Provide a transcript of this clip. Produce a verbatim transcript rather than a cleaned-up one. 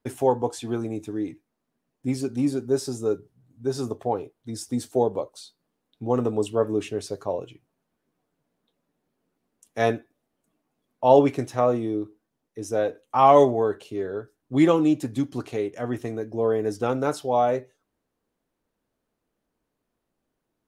four books you really need to read. These are these are this is the this is the point. These these four books. One of them was Revolutionary Psychology. And all we can tell you is that our work here, we don't need to duplicate everything that Glorian has done. That's why